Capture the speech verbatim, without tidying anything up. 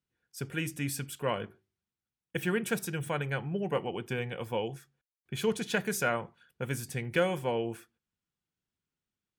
so please do subscribe. If you're interested in finding out more about what we're doing at Evolve, be sure to check us out by visiting go evolve